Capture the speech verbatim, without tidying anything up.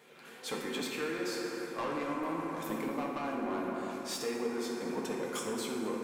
So if you're just curious, already own one, or thinking about buying one, stay with us and we'll take a closer look